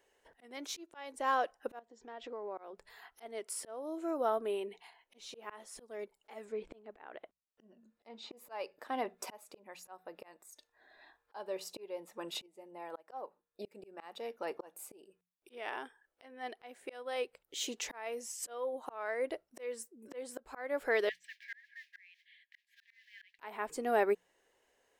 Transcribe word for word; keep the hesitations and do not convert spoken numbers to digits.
And then she finds out about this magical world, and it's so overwhelming, and she has to learn everything about it. And she's like kind of testing herself against other students when she's in there, like, oh, you can do magic? Like, let's see. Yeah. And then I feel like she tries so hard. There's there's the part of her, there's the part of her brain that's literally like, I have to know everything.